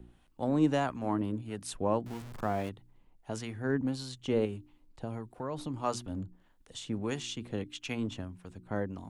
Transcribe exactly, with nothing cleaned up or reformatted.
Only that morning he had swelled with pride as he heard Missus J tell her quarrelsome husband that she wished she could exchange him for the cardinal.